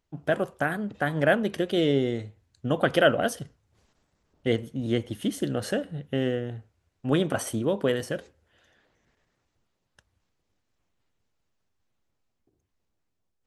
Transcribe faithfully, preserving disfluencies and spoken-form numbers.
Un perro tan, tan grande, creo que no cualquiera lo hace. Es- y es difícil, no sé. Eh, muy invasivo puede ser.